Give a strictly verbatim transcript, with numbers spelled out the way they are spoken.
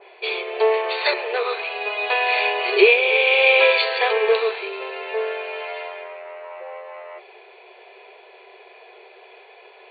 Со мной, лишь со мной.